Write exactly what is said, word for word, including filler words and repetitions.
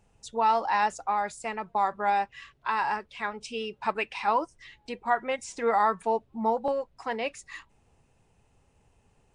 as well as our Santa Barbara uh, County Public Health departments through our mobile clinics.